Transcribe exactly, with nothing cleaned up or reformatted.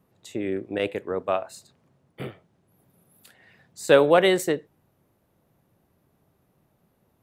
to make it robust. So what is it